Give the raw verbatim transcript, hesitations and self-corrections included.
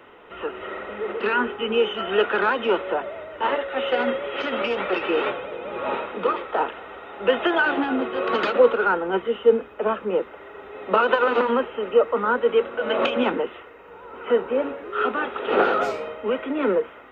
Transdünyasızlık radyosu әрқашан сізбен бірге. Достар, біздің арнамызды тыңдап отырғаныңыз үшін рахмет. Бағдарламамыз сізге ұнады деп үміттенеміз. Сізден хабар күтеміз. Өтінеміз.